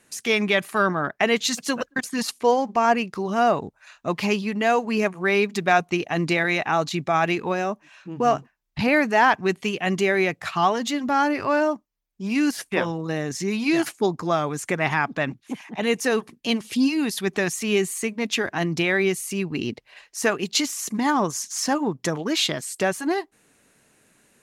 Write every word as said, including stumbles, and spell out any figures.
skin get firmer. And it just delivers this full body glow. Okay. You know, we have raved about the Undaria algae body oil. Mm-hmm. Well, pair that with the Undaria collagen body oil. Youthful, yeah. Liz. A youthful yeah. glow is going to happen. And it's uh, infused with Osea's signature Undaria seaweed. So it just smells so delicious, doesn't it?